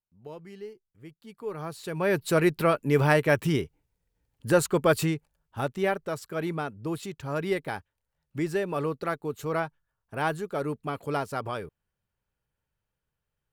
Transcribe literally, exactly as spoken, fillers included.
बबीले विक्कीको रहस्यमय चरित्र निभाएका थिए, जसको पछि हतियार तस्करीमा दोषी ठहरिएका विजय मल्होत्राको छोरा राजुका रूपमा खुलासा भयो।